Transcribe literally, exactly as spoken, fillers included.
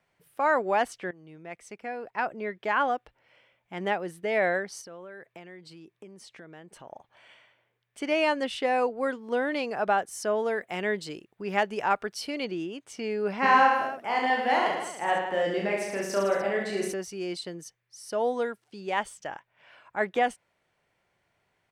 far western New Mexico, out near Gallup, and that was their Solar Energy Instrumental. Today on the show, we're learning about solar energy. We had the opportunity to have an event at the New Mexico Solar Energy Association's Solar Fiesta. Our guest